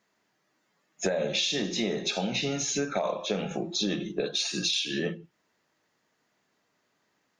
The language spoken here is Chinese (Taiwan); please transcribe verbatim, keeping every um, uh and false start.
在世界重新思考政府治理的此时